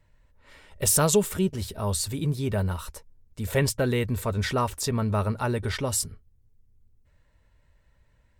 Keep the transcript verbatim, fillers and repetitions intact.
Es sah so friedlich aus wie in jeder Nacht. Die Fensterläden vor den Schlafzimmern waren alle geschlossen.